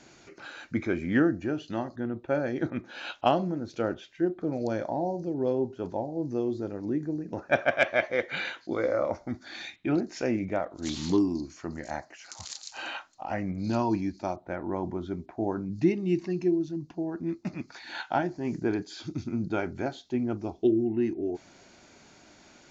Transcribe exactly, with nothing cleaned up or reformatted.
because you're just not going to pay. I'm going to start stripping away all the robes of all of those that are legally. Well, let's say you got removed from your actual. I know you thought that robe was important. Didn't you think it was important? I think that it's divesting of the holy oil.